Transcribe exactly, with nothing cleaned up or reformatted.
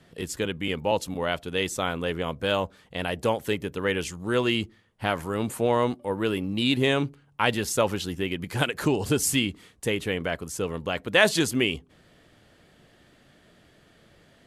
It's going to be in Baltimore after they sign Le'Veon Bell, and I don't think that the Raiders really have room for him or really need him. I just selfishly think it'd be kind of cool to see Tay Train back with the silver and black, but that's just me.